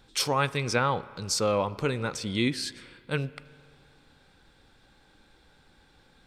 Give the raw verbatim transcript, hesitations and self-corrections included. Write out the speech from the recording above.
try things out. And so I'm putting that to use. And